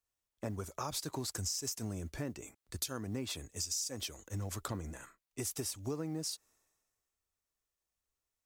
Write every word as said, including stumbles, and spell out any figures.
And with obstacles consistently impending, determination is essential in overcoming them. It's this willingness